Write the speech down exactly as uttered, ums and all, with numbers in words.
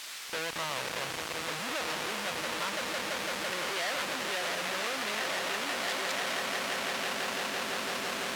foredrag og, og lytter til det her program. Det er jo noget med